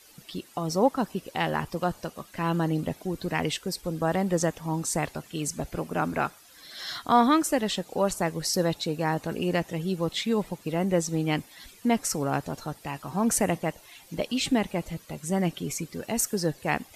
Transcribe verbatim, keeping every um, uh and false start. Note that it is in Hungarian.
ki azok, akik ellátogattak a Kálmán Imre Kulturális Központban rendezett Hangszert a kézbe programra. A Hangszeresek Országos Szövetsége által életre hívott siófoki rendezvényen megszólaltathatták a hangszereket, de ismerkedhettek zenekészítő eszközökkel